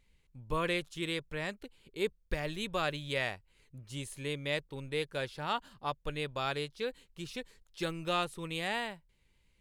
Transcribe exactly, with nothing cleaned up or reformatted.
बड़े चिरे परैंत्त एह् पैह्‌ली बारी ऐ जिसलै में तुं'दे कशा अपने बारे च किश चंगा सुनेआ ऐ।